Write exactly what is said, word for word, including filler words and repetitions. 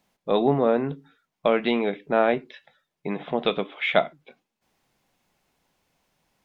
A woman holding a knight in front of a child.